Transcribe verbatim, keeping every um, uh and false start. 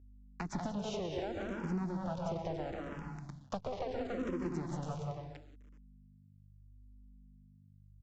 А теперь еще игра в новую партию товара. Такой товар пригодится вам.